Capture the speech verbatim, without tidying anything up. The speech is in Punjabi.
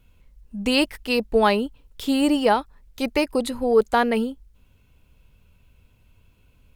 ਦੇਖ ਕੇ ਪੁਆਂਈ ਖੀਰ ਈ ਆ, ਕੀਤੇ ਕੁੱਝ ਹੋਰ ਤਾਂ ਨਹੀਂ?”.